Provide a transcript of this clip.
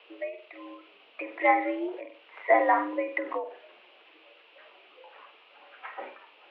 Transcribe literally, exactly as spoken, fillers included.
way to Tipperary, it's a long way to go.